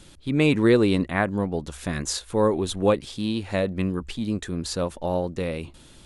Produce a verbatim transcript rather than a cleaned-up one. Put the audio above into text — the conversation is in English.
He made really an admirable defense, for it was what he had been repeating to himself all day.